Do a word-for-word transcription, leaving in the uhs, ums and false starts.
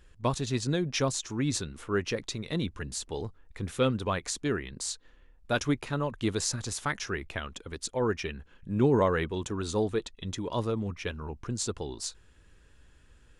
But it is no just reason for rejecting any principle, confirmed by experience, that we cannot give a satisfactory account of its origin, nor are able to resolve it into other more general principles.